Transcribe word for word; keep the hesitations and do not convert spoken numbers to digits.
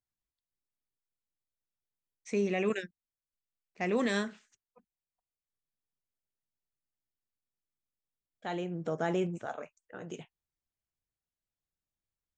Sí, la luna. La luna. Talento, talento, arre. No, mentira.